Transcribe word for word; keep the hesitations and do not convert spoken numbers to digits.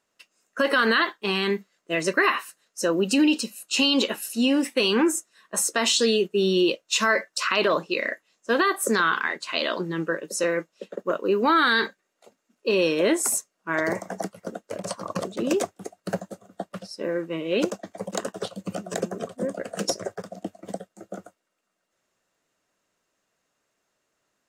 Click on that and there's a graph. So we do need to change a few things, especially the chart title here. So that's not our title, number observed. What we want is our pathology survey at River Preserve.